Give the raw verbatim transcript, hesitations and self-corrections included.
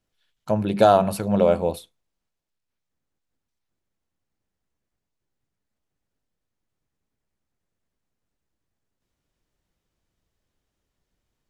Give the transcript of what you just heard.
Complicado, no sé cómo lo ves vos.